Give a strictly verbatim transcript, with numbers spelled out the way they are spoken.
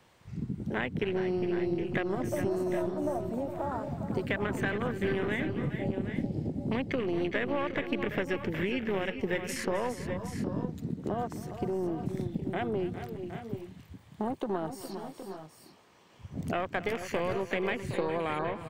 Ai, que lindo, tá mocinho. Tem que amassar novinho, né? Muito lindo. Aí volta aqui pra fazer outro vídeo, na hora que tiver de sol. Nossa, que lindo. Amei. Muito massa. Ó, cadê o sol? Não tem mais sol lá, ó.